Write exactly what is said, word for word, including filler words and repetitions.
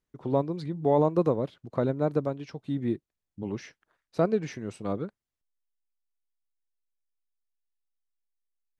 kullandığımız gibi bu alanda da var. Bu kalemler de bence çok iyi bir buluş. Sen ne düşünüyorsun abi?